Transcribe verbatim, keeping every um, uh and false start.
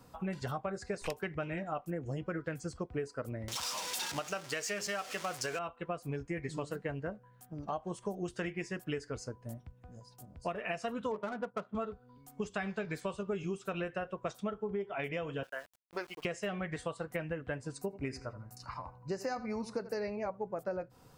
आपने जहाँ पर इसके सॉकेट बने आपने वहीं पर यूटेंसिल्स को प्लेस करने हैं। मतलब जैसे जैसे आपके पास जगह आपके पास मिलती है डिशवॉशर के अंदर आप उसको उस तरीके से प्लेस कर सकते हैं। और ऐसा भी तो होता है ना जब कस्टमर कुछ टाइम तक डिशवॉशर को यूज कर लेता है तो कस्टमर को भी एक आइडिया हो जाता है कि कैसे हमें डिशवॉशर के अंदर यूटेंसिल्स को प्लेस करना है। हाँ, जैसे आप यूज करते रहेंगे आपको पता लग